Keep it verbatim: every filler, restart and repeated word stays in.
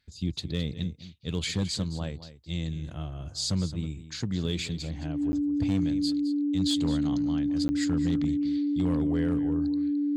with you today, and it'll shed some light in uh, some of the tribulations I have with payments in store and online, as I'm sure maybe you are aware or